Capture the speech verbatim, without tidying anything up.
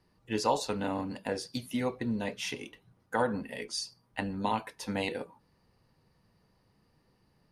It is also known as Ethiopian nightshade, garden eggs, and mock tomato.